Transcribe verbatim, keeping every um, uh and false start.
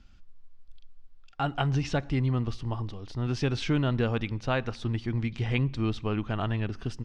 an, an sich sagt dir niemand, was du machen sollst. Ne? Das ist ja das Schöne an der heutigen Zeit, dass du nicht irgendwie gehängt wirst, weil du kein Anhänger des Christentums